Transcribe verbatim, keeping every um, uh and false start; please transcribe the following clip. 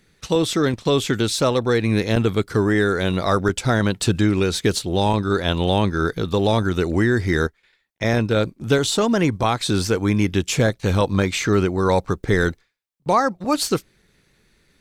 closer and closer to celebrating the end of a career, and our retirement to-do list gets longer and longer the longer that we're here. And uh, there's so many boxes that we need to check to help make sure that we're all prepared. Barb, what's the